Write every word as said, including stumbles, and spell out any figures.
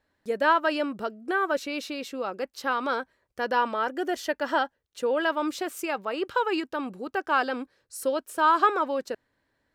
यदा वयं भग्नावशेषेषु अगच्छाम तदा मार्गदर्शकः चोळवंशस्य वैभवयुतं भूतकालं सोत्साहम् अवोचत्।